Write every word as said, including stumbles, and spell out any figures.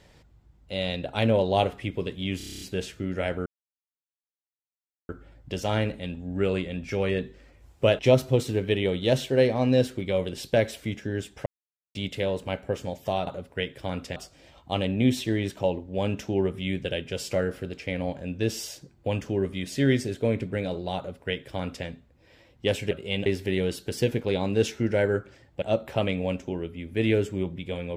And I know a lot of people that use this screwdriver design and really enjoy it. But just posted a video yesterday on this. We go over the specs, features, details, my personal thought of great content on a new series called One Tool Review that I just started for the channel. And this One Tool Review series is going to bring a lot of great content. Yesterday in today's video is specifically on this screwdriver, but upcoming One Tool Review videos, we will be going over